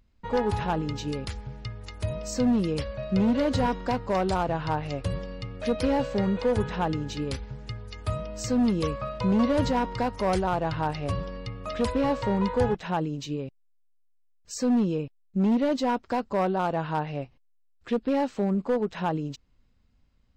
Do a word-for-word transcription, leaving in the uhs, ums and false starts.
को उठा लीजिए। सुनिए, नीरज आपका कॉल आ रहा है, कृपया फोन को उठा लीजिए। सुनिए, नीरज आपका कॉल आ रहा है, कृपया फोन को उठा लीजिए। सुनिए, नीरज आपका कॉल आ रहा है, कृपया फोन को उठा लीजिए।